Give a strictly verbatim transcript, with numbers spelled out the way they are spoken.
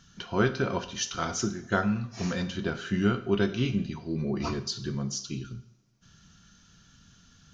Heute auf die Straße gegangen, um entweder für oder gegen die Homo-Ehe zu demonstrieren.